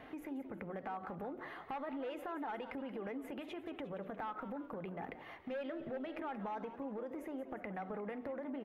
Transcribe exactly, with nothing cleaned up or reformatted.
செய்யப்பட்டுள்ளதாகவும் அவர் லேசான அறிகுறியுடன் சிகிச்சை பெற்று வருவதாகவும் கூறினார். மேலும் ஒமிக்ரான் பாதிப்பு உறுதி செய்யப்பட்ட நபருடன் தொடர்பில்